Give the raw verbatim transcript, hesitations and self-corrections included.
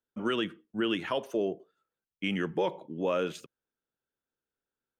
really, really helpful in your book was